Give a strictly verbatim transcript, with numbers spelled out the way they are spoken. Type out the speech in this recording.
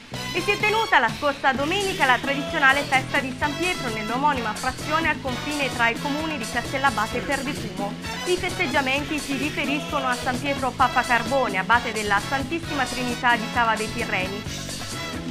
E si è tenuta la scorsa domenica la tradizionale festa di San Pietro nell'omonima frazione al confine tra i comuni di Castellabate e Terdefumo. I festeggiamenti si riferiscono a San Pietro Papa Carbone, abate della Santissima Trinità di Cava dei Tirreni.